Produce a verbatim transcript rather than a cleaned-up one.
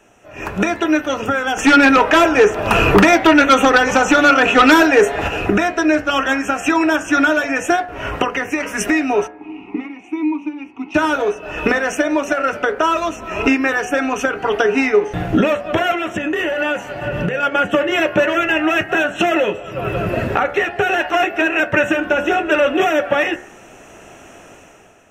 Veto nuestras federaciones locales, veto nuestras organizaciones regionales, veto nuestra organización nacional A I D E S E P, porque sí existimos. Merecemos ser escuchados, merecemos ser respetados y merecemos ser protegidos. Los pueblos indígenas de la Amazonía peruana no están solos. Aquí está la COICA en representación de los nueve países.